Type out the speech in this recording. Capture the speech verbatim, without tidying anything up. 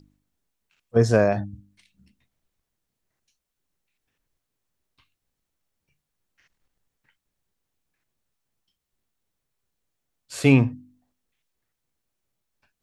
Pois é. Sim.